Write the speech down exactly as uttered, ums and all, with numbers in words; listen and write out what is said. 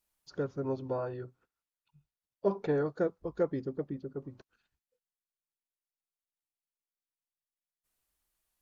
Oscar se non sbaglio. Ok, ho, cap- ho capito, ho capito, ho capito.